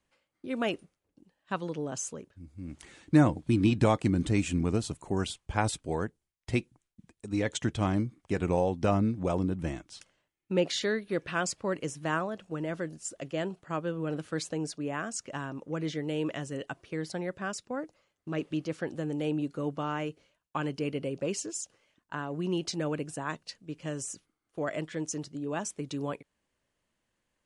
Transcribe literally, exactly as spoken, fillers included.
you might have a little less sleep. Mm-hmm. Now, we need documentation with us, of course, passport. Take the extra time, get it all done well in advance. Make sure your passport is valid whenever it's, again, probably one of the first things we ask. Um, what is your name as it appears on your passport? Might be different than the name you go by on a day-to-day basis. Uh, we need to know it exact because for entrance into the U S, they do want your